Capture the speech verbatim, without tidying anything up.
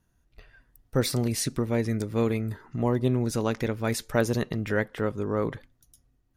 Personally supervising the voting, Morgan was elected a vice president and director of the road.